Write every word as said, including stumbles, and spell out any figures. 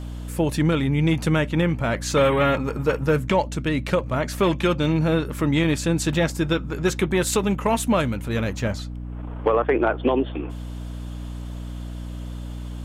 forty million, you need to make an impact. So uh, th th they've got to be cutbacks. Phil Gooden uh, from Unison suggested that th this could be a Southern Cross moment for the N H S. Well, I think that's nonsense.